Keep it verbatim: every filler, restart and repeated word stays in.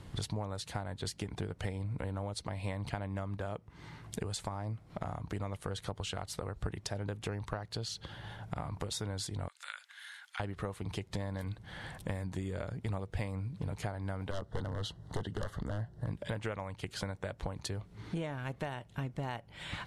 just more or less kind of just getting through the pain. You know, once my hand kind of numbed up, it was fine. Um, being on the first couple shots that were pretty tentative during practice, um, but as soon as you know the ibuprofen kicked in and and the uh, you know the pain you know kind of numbed up, and it was good to go from there. And, and adrenaline kicks in at that point too. Yeah, I bet. I bet.